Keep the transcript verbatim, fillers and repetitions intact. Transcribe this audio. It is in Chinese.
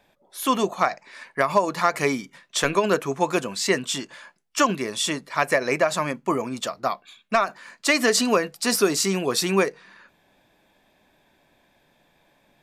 速度快，然后它可以成功的突破各种限制。重点是它在雷达上面不容易找到。那这则新闻之所以吸引我，是因为